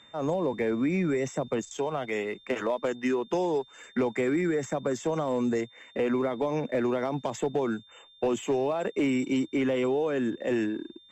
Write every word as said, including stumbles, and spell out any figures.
No, lo que vive esa persona que, que lo ha perdido todo, lo que vive esa persona donde el huracán, el huracán pasó por, por su hogar y, y, y le llevó el, el,